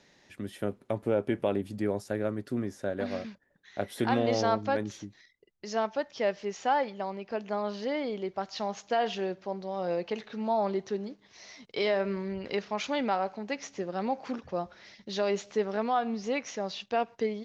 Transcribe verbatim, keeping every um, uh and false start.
Je me suis un, un peu happé par les vidéos Instagram et tout, mais ça a l'air euh, Ah, mais j'ai un absolument pote, magnifique. j'ai un pote qui a fait ça. Il est en école d'ingé et il est parti en stage euh, pendant euh, quelques mois en Lettonie. Et, euh, et franchement, il m'a raconté que c'était vraiment cool, quoi. Genre, il s'était vraiment amusé, que c'est un super pays.